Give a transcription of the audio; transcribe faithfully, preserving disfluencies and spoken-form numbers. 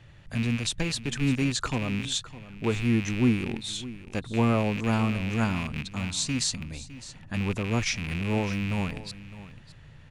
and in the space between these columns were huge wheels that whirled round and round unceasingly and with a rushing and roaring noise.